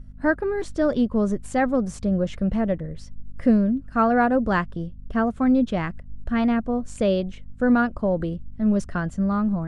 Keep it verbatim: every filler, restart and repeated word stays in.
Herkimer still equals its several distinguished competitors: Coon, Colorado Blackie, California Jack, Pineapple, Sage, Vermont Colby, and Wisconsin Longhorn.